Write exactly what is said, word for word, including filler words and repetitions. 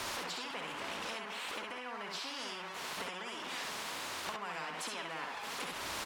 achieve anything. And if they don't achieve, they leave. Oh my God, T M that.